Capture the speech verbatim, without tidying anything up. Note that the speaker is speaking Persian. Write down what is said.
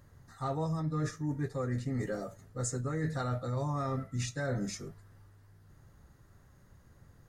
هوا هم داشت رو به تاریکی می رفت و صدای ترقه ها هم بیشتر می شد.